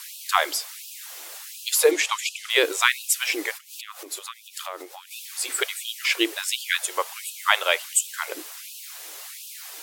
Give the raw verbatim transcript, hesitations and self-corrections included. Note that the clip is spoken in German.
Times. Aus der Impfstoffstudie seien inzwischen genug Daten zusammengetragen worden, um sie für die vorgeschriebene Sicherheitsüberprüfung einreichen zu können.